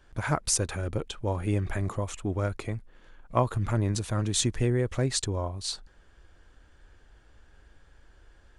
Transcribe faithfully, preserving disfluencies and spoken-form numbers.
"Perhaps," said Herbert, while he and Pencroft were working, "our companions have found a superior place to ours."